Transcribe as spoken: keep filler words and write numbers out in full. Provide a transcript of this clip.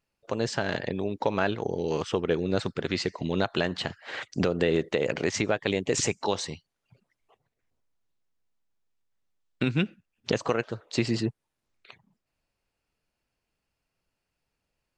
pones a- en un comal o sobre una superficie como una plancha donde te reciba caliente, se cose. Ujú, es correcto. Sí, sí, sí.